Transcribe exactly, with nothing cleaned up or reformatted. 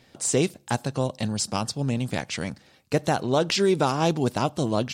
Safe, ethical, and responsible manufacturing. Get that luxury vibe without the luxury.